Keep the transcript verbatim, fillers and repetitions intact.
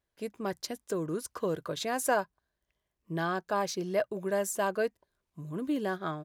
कित मातशें चडूच खर कशें आसा. नाका आशिल्ले उगडास जागयत म्हूण भिलां हांव.